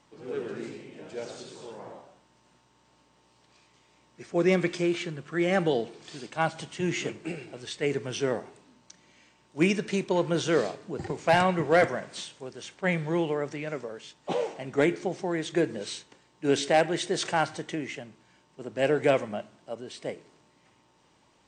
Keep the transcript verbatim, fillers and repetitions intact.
with liberty and justice for all. Before the invocation, the preamble to the Constitution of the State of Missouri. We, the people of Missouri, with profound reverence for the supreme ruler of the universe and grateful for his goodness, do establish this Constitution for the better government of the state.